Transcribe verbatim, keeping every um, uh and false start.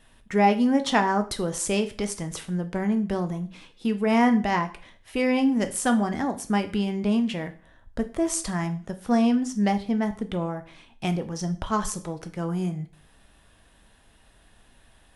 Dragging the child to a safe distance from the burning building, he ran back, fearing that someone else might be in danger. But this time the flames met him at the door, and it was impossible to go in.